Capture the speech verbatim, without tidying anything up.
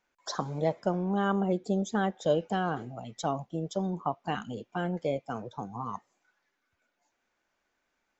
尋日咁啱喺尖沙咀加蘭圍撞見中學隔離班嘅舊同學